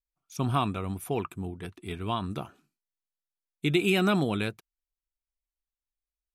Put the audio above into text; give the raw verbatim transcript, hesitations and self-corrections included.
som handlar om folkmordet i Rwanda. I det ena målet